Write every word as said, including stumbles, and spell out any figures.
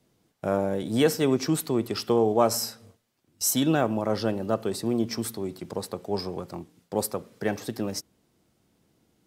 Если вы чувствуете, что у вас сильное обморожение, да, то есть вы не чувствуете просто кожу в этом, просто прям чувствительность